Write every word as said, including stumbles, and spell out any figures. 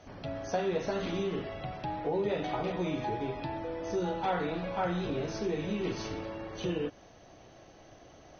三月三十一日，国务院常务会议决定，自二零二一年四月一日起至